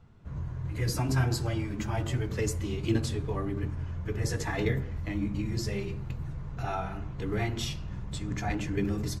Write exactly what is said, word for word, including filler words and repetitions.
Because sometimes when you try to replace the inner tube or re replace a tire, and you use a uh, the wrench to try to remove this